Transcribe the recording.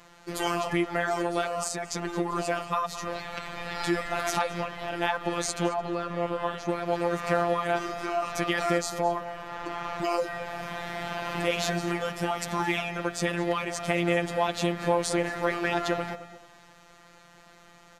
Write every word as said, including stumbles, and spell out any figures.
Orange Beat, Maryland, eleven six and a quarters at Hofstra. Two of that tight one, Annapolis, twelve eleven over Orange Rival, North Carolina, to get this far. Nations leading points per game, number ten in white is Kenny Mims. Watch him closely in a great matchup.